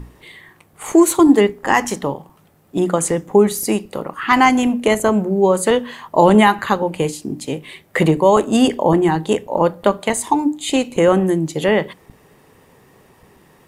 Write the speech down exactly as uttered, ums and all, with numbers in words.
후손들까지도 이것을 볼 수 있도록 하나님께서 무엇을 언약하고 계신지, 그리고 이 언약이 어떻게 성취되었는지를